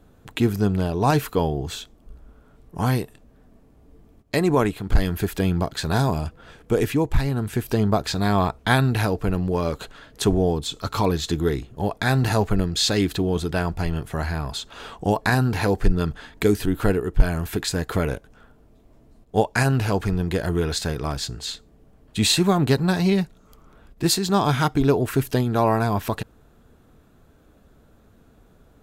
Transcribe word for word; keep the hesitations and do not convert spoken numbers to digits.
give them their life goals, right? Anybody can pay them fifteen bucks an hour, but if you're paying them fifteen bucks an hour and helping them work towards a college degree, or and helping them save towards a down payment for a house, or and helping them go through credit repair and fix their credit, or and helping them get a real estate license. Do you see what I'm getting at here? This is not a happy little fifteen dollars an hour fucking